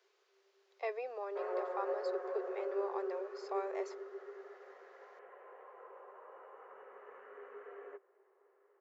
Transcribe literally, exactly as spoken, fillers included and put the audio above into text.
Every morning the farmers would put manure on the soil as